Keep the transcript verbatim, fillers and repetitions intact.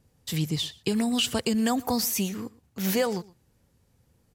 vídeos. Eu não, os, eu não consigo vê-lo.